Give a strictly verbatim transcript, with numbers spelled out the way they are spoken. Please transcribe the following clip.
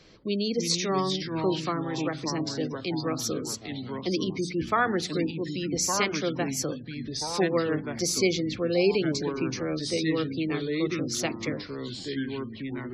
We need a strong pro-farmers representative in Brussels, and the E P P Farmers Group will be the central vessel for decisions relating to the future of the European agricultural sector.